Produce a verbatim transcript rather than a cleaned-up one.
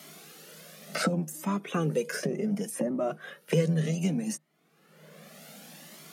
Zum Fahrplanwechsel im Dezember werden regelmäßig